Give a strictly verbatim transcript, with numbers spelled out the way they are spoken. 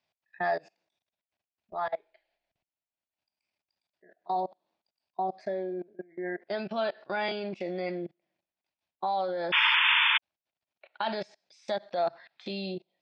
has like all also your input range, and then all this. I just set the T